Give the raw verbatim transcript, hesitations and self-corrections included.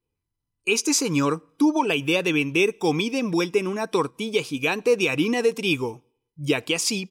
Este señor tuvo la idea de vender comida envuelta en una tortilla gigante de harina de trigo, ya que así